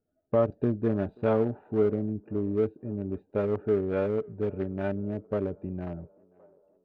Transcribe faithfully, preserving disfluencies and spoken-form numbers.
Partes de Nassau fueron incluidas en el estado federado de Renania-Palatinado.